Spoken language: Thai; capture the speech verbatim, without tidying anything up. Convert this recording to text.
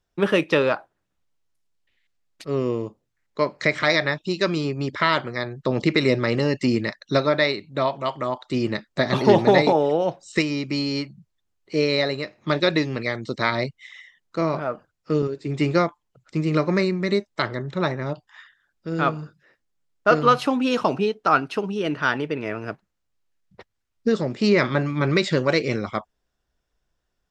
ไม่เคยเจออ่ะเออก็คล้ายๆกันนะพี่ก็มีมีพลาดเหมือนกันตรงที่ไปเรียนไมเนอร์จีนน่ะแล้วก็ได้ด็อกด็อกด็อกจีนน่ะแต่อันโอ้อื่นมันได้ โห C B A อะไรเงี้ยมันก็ดึงเหมือนกันสุดท้ายก็ครับเออจริงๆก็จริงๆเราก็ไม่ไม่ได้ต่างกันเท่าไหร่นะครับเออครับแล้เออ วแล้วช่วงพี่ของพี่ตอนช่วงพี่เอ็นทานนี่เป็นไงบ้างครับคือของพี่อ่ะมันมันไม่เชิงว่าได้เอ็นหรอกครับ